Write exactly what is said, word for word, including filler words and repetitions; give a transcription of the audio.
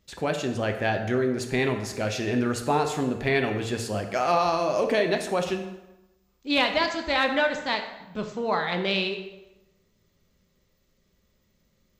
questions like that during this panel discussion, and the response from the panel was just like, oh, okay, next question. Yeah, that's what they, I've noticed that before, and they,